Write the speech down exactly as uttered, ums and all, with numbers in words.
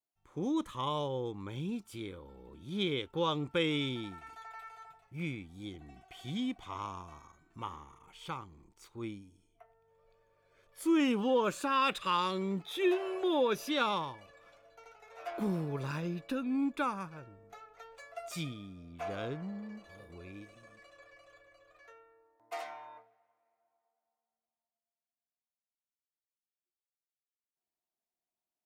葡萄美酒夜光杯，欲饮琵琶马上催。醉卧沙场君莫笑，古来征战几人回。